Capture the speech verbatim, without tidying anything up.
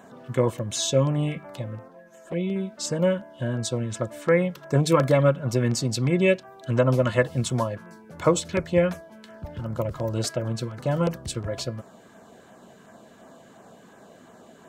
go from Sony gamut three Cine and Sony Slug three, DaVinci Wide Gamut and DaVinci Intermediate, and then I'm gonna head into my post clip here, and I'm gonna call this DaVinci Wide Gamut to Rec seven.